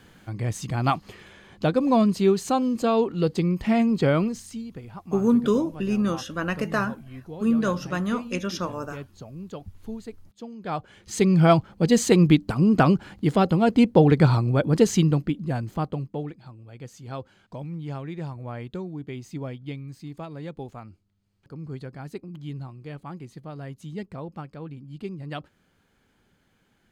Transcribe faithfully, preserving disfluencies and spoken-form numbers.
嘅時間啦。嗱，咁按照新州律政廳長斯皮克曼嘅種族、膚色、宗教、性向或者性別等等，而發動一啲暴力嘅行為或者煽動別人發動暴力行為嘅時候，咁以後呢啲行為都會被視為刑事法例一部分。咁佢就解釋現行嘅反歧視法例自一九八九年已經引入。